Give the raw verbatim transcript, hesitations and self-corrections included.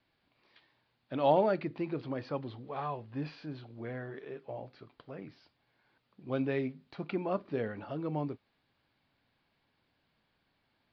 And all I could think of to myself was, wow, this is where it all took place. When they took him up there and hung him on the